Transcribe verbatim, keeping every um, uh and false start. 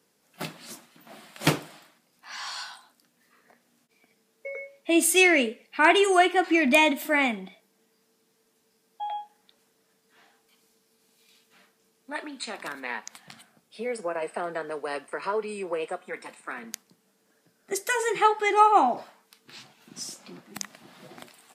Hey Siri, how do you wake up your dead friend? Let me check on that. Here's what I found on the web for how do you wake up your dead friend. This doesn't help at all. Stupid.